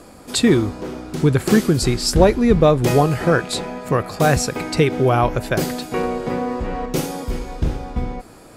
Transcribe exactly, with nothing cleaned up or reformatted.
two. With a frequency slightly above one hertz for a classic tape wow effect.